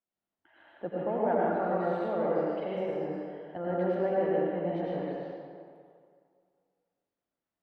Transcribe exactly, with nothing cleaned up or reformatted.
The program covers stories, cases, and legislative initiatives.